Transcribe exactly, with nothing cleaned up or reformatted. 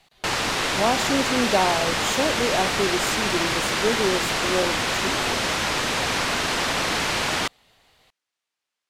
Washington died shortly after receiving this rigorous road treatment.